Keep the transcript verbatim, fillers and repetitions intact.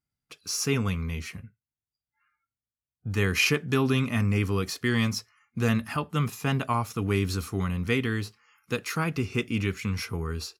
sailing nation. Their shipbuilding and naval experience then helped them fend off the waves of foreign invaders that tried to hit Egyptian shores